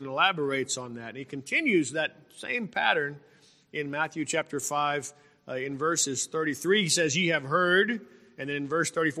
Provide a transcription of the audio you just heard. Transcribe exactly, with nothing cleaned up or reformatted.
elaborates on that. And he continues that same pattern in Matthew chapter five, uh, in verses thirty-three. He says, "Ye have heard," and then in verse thirty-four,